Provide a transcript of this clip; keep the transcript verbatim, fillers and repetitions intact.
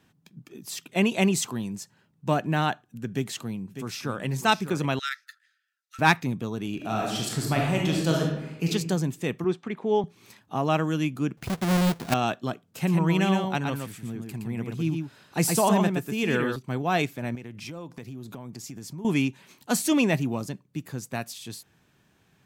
any any screens, but not the big screen big for sure. And it's not because sure. of my lack of acting ability. Uh, it's just because my head just doesn't it just doesn't fit. But it was pretty cool. A lot of really good people in it. Uh, like Ken, Ken Marino. Marino. I don't know I don't if you're familiar with Ken Marino, but he, he I saw, I saw him, him at the theater with my wife, and I made a joke that he was going to see this movie, assuming that he wasn't, because that's just